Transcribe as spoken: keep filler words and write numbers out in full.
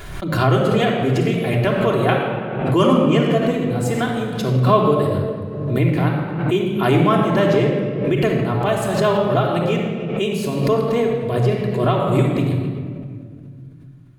ᱜᱷᱟᱨᱚᱸᱡᱽ ᱨᱮᱭᱟᱜ ᱵᱤᱡᱽᱞᱤ ᱟᱭᱴᱮᱢ ᱠᱚ ᱨᱮᱭᱟᱜ ᱜᱚᱱᱚᱝ ᱧᱮᱞ ᱠᱟᱛᱮ ᱱᱟᱥᱮᱱᱟᱜ ᱤᱧ ᱪᱚᱢᱠᱟᱣ ᱜᱚᱫ ᱮᱱᱟ, ᱢᱮᱱᱠᱷᱟᱱ ᱤᱧ ᱟᱭᱩᱢᱟᱹᱱ ᱮᱫᱟ ᱡᱮ ᱢᱤᱫᱴᱟᱝ ᱱᱟᱯᱟᱭ ᱥᱟᱡᱟᱣ ᱚᱲᱟᱜ ᱞᱟᱹᱜᱤᱫ ᱤᱧ ᱥᱚᱱᱛᱚᱨ ᱛᱮ ᱵᱟᱡᱮᱴ ᱠᱚᱨᱟᱣ ᱦᱩᱭᱩᱜ ᱛᱤᱧᱟ ᱾